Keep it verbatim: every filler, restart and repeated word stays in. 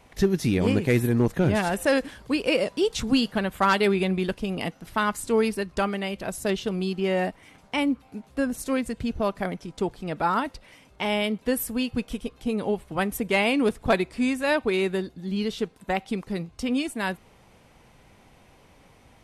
activity on yes. the K Z N North Coast. Yeah, so we uh, each week on a Friday we're going to be looking at the five stories that dominate our social media and the stories that people are currently talking about. And this week we're kicking off once again with KwaDukuza, where the leadership vacuum continues. Now,